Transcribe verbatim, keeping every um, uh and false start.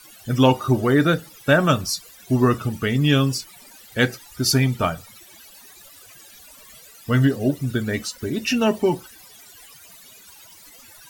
and lock away the demons who were companions at the same time. When we open the next page in our book,